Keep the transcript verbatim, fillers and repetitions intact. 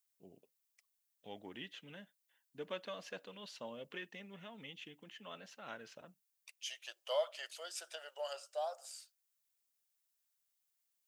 o o algoritmo, né, deu pra ter uma certa noção. Eu pretendo realmente continuar nessa área, sabe. TikTok, foi? Você teve bons resultados?